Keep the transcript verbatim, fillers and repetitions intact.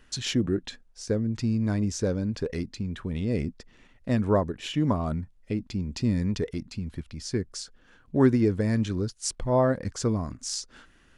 Schubert, seventeen ninety-seven to eighteen twenty-eight, and Robert Schumann, eighteen ten to eighteen fifty-six, were the evangelists par excellence.